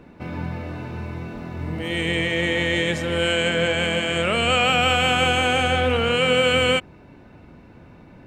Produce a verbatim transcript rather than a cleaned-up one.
Miserere.